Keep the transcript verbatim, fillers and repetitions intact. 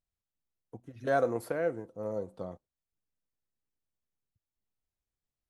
O que gera não serve? Ah, tá.